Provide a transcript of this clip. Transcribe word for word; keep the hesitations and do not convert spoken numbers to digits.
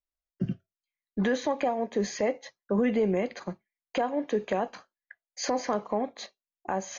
deux cent quarante-sept rue des Maîtres, quarante-quatre, cent cinquante à Saint-Leu